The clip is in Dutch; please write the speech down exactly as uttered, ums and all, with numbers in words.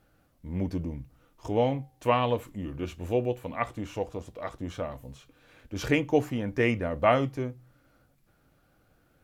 moeten doen. Gewoon twaalf uur. Dus bijvoorbeeld van acht uur 's ochtends tot acht uur 's avonds. Dus geen koffie en thee daarbuiten.